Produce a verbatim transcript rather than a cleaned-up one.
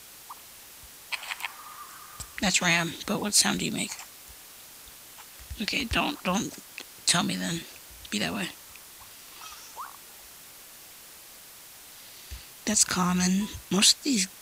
That's Ram, but what sound do you make? Okay, don't, don't tell me then. Be that way. That's common. Most of these